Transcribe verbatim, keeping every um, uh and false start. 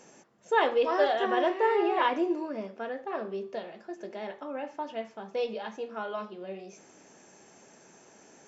So I waited by the time ya I didn't know eh by the time I waited right cause the guy like oh very fast very fast then you ask him how long he won't really